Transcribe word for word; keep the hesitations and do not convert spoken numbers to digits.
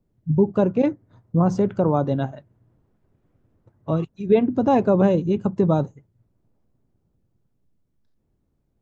Book करके वहाँ set करवा देना है। और इवेंट पता है कब है? एक हफ्ते बाद है।